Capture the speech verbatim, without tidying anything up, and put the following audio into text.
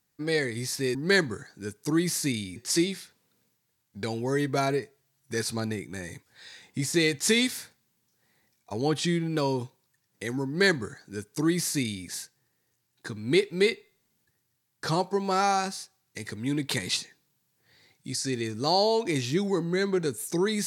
Mary, he said, remember the three C's. Teeth, don't worry about it. That's my nickname. He said, Teeth, I want you to know and remember the three C's. Commitment, compromise, and communication. He said, as long as you remember the three